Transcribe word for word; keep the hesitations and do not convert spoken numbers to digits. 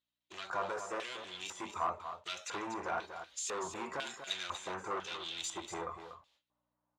Cabecera municipal: La Trinidad. Se ubica en el centro del municipio.